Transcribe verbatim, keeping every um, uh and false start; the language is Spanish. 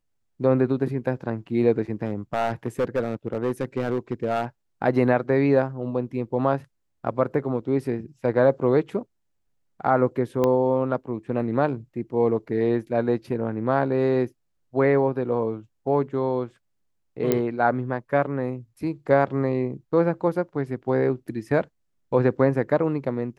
donde tú te sientas tranquilo, te sientas en paz, estés cerca de la naturaleza, que es algo que te va a llenar de vida un buen tiempo más. Aparte, como tú dices, sacar el provecho a lo que son la producción animal, tipo lo que es la leche de los animales, huevos de los pollos, Mm. eh, la misma carne, sí, carne, todas esas cosas pues se puede utilizar o se pueden sacar únicamente